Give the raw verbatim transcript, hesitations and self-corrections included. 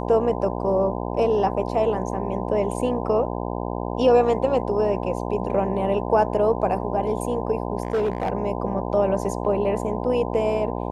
justo me tocó el, la fecha de lanzamiento del cinco y obviamente me tuve de que speedrunnear el cuatro para jugar el cinco y justo evitarme como todos los spoilers en Twitter